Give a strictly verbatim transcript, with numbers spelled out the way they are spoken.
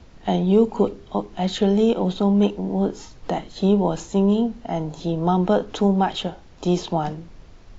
And you could actually also make words that he was singing and he mumbled too much this one.